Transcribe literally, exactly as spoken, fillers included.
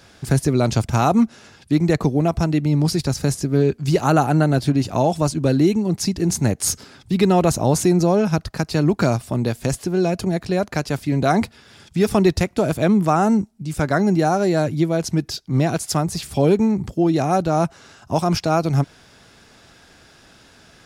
Festivallandschaft haben. Wegen der Corona-Pandemie muss sich das Festival, wie alle anderen natürlich auch, was überlegen und zieht ins Netz. Wie genau das aussehen soll, hat Katja Lucker von der Festivalleitung erklärt. Katja, vielen Dank. Wir von Detektor F M waren die vergangenen Jahre ja jeweils mit mehr als zwanzig Folgen pro Jahr da auch am Start und haben